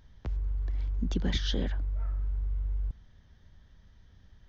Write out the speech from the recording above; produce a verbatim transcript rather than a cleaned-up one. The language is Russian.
дебошир